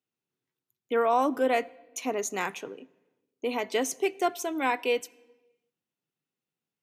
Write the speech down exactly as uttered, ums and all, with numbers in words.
They were all good at tennis naturally. They had just picked up some rackets